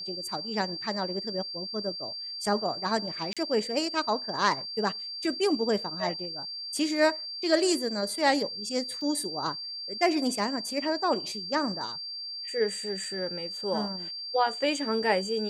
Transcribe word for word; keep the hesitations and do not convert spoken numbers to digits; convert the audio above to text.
这个草地上你看到了一个特别活泼的狗小狗，然后你还是会说哎它好可爱，对吧？这并不会妨害这个。其实这个例子呢虽然有一些粗俗啊，但是你想想其实它的道理是一样的。是是是，没错。嗯，哇，非常感谢你